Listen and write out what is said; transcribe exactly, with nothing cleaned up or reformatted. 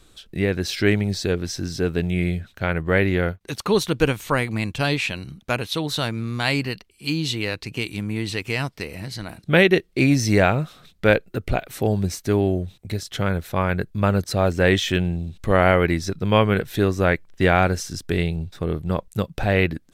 Yeah, the streaming services are the new kind of radio. It's caused a bit of fragmentation, but it's also made it easier to get your music out there, hasn't it? Made it easier, but the platform is still, I guess, trying to find monetization priorities. At the moment, it feels like the artist is being sort of not, not paid